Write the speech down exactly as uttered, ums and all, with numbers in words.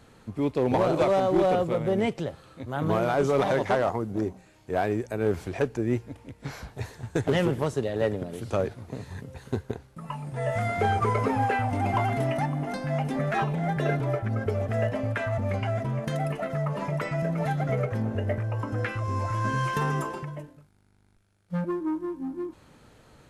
كمبيوتر ومعروض على الكمبيوتر وبنكله. ما انا عايز اقول لحضرتك حاجه يا محمود بيه، يعني انا في الحته دي هنعمل فاصل اعلاني معلش. طيب